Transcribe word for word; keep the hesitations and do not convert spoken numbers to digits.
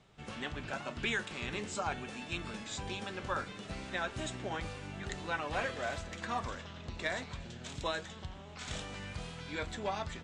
And then we've got the beer can inside with the Yuengling steaming the bird. Now at this point, you can kind of let it rest and cover it, okay? But you have two options.